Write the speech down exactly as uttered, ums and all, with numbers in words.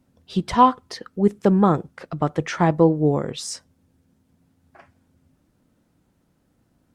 He talked with the monk about the tribal wars.